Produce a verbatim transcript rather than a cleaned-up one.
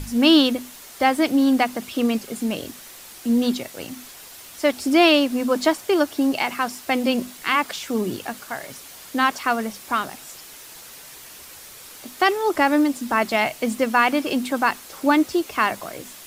is made doesn't mean that the payment is made immediately. So today, we will just be looking at how spending actually occurs, not how it is promised. The federal government's budget is divided into about twenty categories.